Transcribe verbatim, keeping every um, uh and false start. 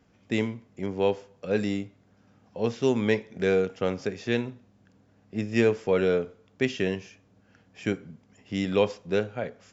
team involved early also make the transition easier for the patients should he lose the